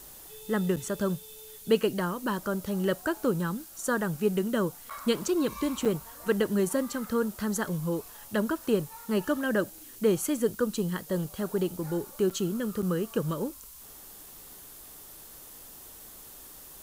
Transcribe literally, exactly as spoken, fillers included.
làm đường giao thông. Bên cạnh đó, bà còn thành lập các tổ nhóm do đảng viên đứng đầu, nhận trách nhiệm tuyên truyền, vận động người dân trong thôn tham gia ủng hộ, đóng góp tiền, ngày công lao động để xây dựng công trình hạ tầng theo quy định của Bộ Tiêu chí Nông thôn mới kiểu mẫu.